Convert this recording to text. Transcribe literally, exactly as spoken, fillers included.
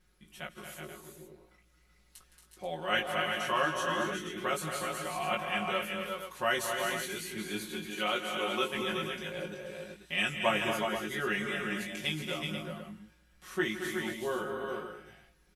Chapter four. Paul writes, I charge you in the presence of God and of Christ Jesus, who is to judge the living and the dead, and by his appearing in his kingdom, preach the word.